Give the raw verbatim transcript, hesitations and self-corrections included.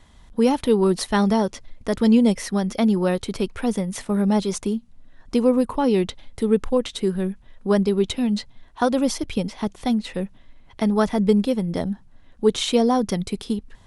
We afterwards found out that when eunuchs went anywhere to take presents for Her Majesty, they were required to report to her, when they returned, how the recipient had thanked her, and what had been given them, which she allowed them to keep.